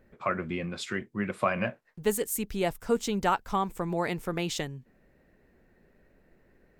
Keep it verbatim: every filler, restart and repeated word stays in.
part of the industry, redefine it. Visit c p f coaching dot com for more information.